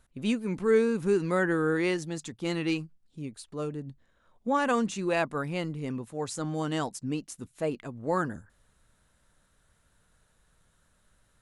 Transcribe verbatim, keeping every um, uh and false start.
If you can prove who the murderer is, Mister Kennedy," he exploded, "why don't you apprehend him before someone else meets the fate of Werner?"